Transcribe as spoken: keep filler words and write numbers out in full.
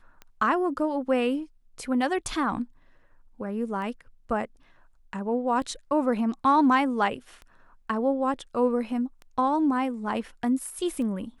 I will go away to another town, where you like, but I will watch over him all my life. I will watch over him all my life unceasingly.